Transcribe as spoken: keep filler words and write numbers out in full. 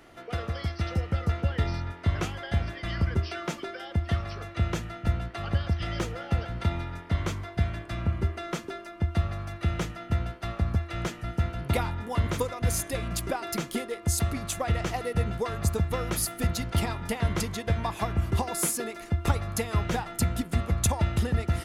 but it leads to a better place. And I'm asking you to choose that future. I'm asking you to rally. Got one foot on the stage, about to get it. Speech writer, editing words, the verbs fidget. Countdown digit of my heart, all cynic. Pipe down, about to give you a talk clinic.